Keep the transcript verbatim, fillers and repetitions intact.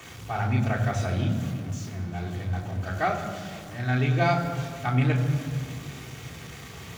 para mí fracasa ahí, en la, en la CONCACAF. En la Liga también le